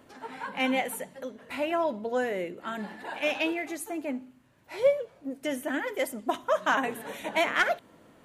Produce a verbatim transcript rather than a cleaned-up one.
And it's pale blue. On, and you're just thinking, who designed this box? And I